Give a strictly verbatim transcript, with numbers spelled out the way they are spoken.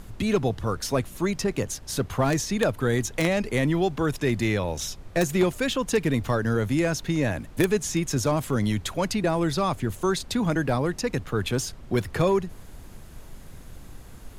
Beatable perks like free tickets, surprise seat upgrades, and annual birthday deals. As the official ticketing partner of E S P N, Vivid Seats is offering you twenty dollars off your first two hundred dollars ticket purchase with code